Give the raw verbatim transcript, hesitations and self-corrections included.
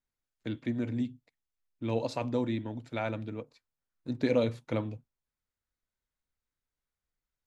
في البريمير ليج، اللي هو اصعب دوري موجود في العالم دلوقتي. انت ايه رايك في الكلام ده؟